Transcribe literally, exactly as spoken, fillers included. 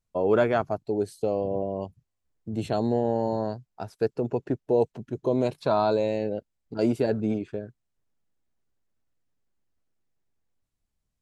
ora che ha fatto questo, diciamo, aspetto un po' più pop, più commerciale, ma gli si addice.